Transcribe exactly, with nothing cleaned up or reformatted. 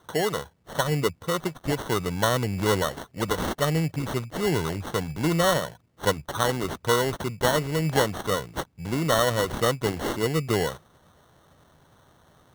Corner, find the perfect gift for the mom in your life with a stunning piece of jewelry from Blue Nile. From timeless pearls to dazzling gemstones, Blue Nile has something she'll adore.